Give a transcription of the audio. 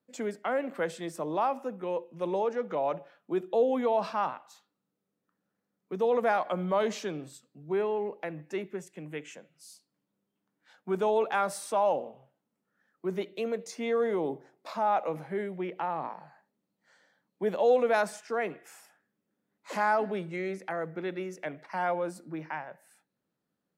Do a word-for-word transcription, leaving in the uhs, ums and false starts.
to his own question is to love the, God, the Lord your God with all your heart, with all of our emotions, will, and deepest convictions, with all our soul, with the immaterial part of who we are, with all of our strength, how we use our abilities and powers we have,